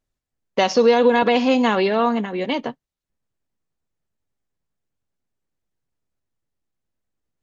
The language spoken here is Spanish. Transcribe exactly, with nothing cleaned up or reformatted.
¿Te has subido alguna vez en avión, en avioneta?